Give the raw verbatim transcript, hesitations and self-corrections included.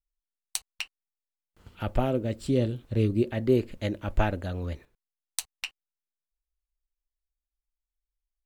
Apar gachiel riw gi adek en apar gang'wen.